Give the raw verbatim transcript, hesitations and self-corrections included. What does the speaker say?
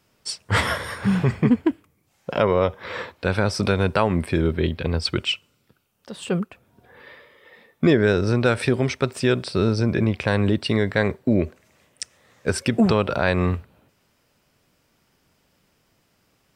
Aber dafür hast du deine Daumen viel bewegt an der Switch. Das stimmt. Nee, wir sind da viel rumspaziert, sind in die kleinen Lädchen gegangen. Uh, es gibt uh. dort ein